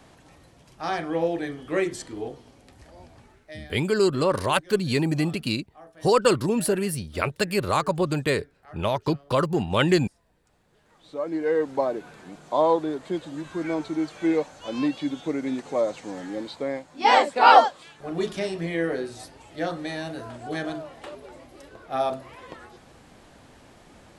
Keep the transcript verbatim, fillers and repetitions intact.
I enrolled in grade school. బెంగళూరులో రాత్రి ఎనిమిదింటికి హోటల్ రూమ్ సర్వీస్ ఎంతకీ రాకపోతుంటే నాకు కడుపు మండింది. So I need everybody, all the attention you putting onto this field, I need you to put it in your classroom. You understand? Yes, coach. When we came here as young men and women, um,